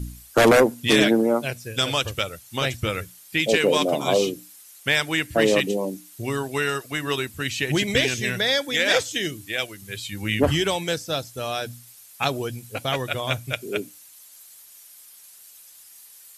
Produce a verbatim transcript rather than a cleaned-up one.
Hello? Can yeah, you hear me now? That's it. No, that's much perfect. better. Much Thanks, better. D J, okay, welcome no, to the show. Man, we appreciate you. We're we're we really appreciate we you being here. We miss you, man. We yeah. miss you. Yeah, we miss you. We You don't miss us, though. I I wouldn't if I were gone.